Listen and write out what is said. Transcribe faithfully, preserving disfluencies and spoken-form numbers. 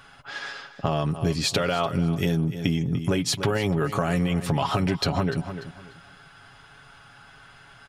Um, if you start out in, in the late spring, we were grinding from one hundred to one hundred.